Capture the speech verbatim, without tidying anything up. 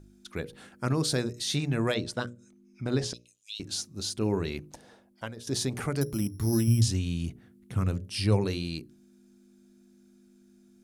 script, and also that she narrates that Melissa narrates the story, and it's this incredibly breezy, kind of jolly